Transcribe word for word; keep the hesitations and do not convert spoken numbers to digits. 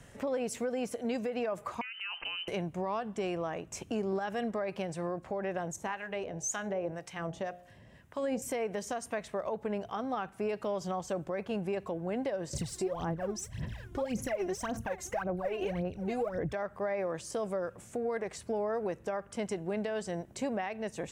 Police released new video of cars in broad daylight. eleven break-ins were reported on Saturday and Sunday in the township. Police say the suspects were opening unlocked vehicles and also breaking vehicle windows to steal items. Police say the suspects got away in a newer dark gray or silver Ford Explorer with dark tinted windows and two magnets or